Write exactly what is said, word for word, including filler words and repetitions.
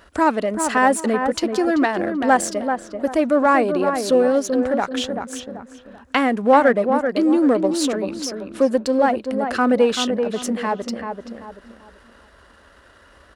Providence, Providence has, in a particular, in a particular manner, blessed it with, with a variety of soils and productions, and watered it with innumerable streams for the delight and accommodation of its inhabitants.